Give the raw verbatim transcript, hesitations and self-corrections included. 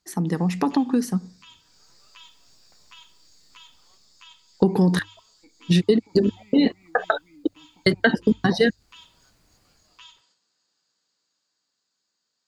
Ça me dérange pas tant que ça. Au contraire, je vais lui demander les tâches ménagères.